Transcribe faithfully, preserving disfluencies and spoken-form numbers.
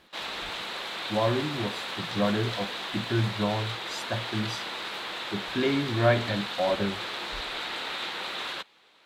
Warren was the brother of Peter John Stephens, the playwright and author.